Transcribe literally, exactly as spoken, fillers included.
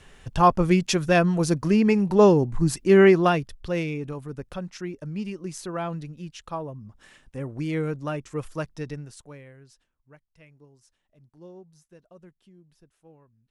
Atop of each of them was a gleaming globe whose eerie light played over the country immediately surrounding each column, their weird light reflected in the squares, rectangles, and globes that other cubes had formed.